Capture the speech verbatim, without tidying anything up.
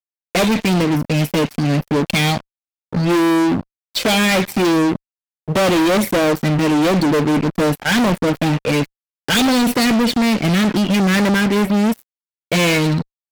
everything that was being said to you into account. You try to better yourself and better your delivery, because I know for a fact if I'm an establishment and I'm eating, minding my business, and